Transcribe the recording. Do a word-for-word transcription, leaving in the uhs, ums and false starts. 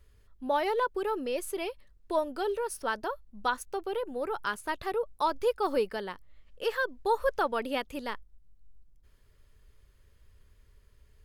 ମୟଲାପୁର ମେସ୍‌ରେ ପୋଙ୍ଗଲ୍‌ର ସ୍ୱାଦ ବାସ୍ତବରେ ମୋର ଆଶାଠାରୁ ଅଧିକ ହୋଇଗଲା ଏହା ବହୁତ ବଢ଼ିଆ ଥିଲା।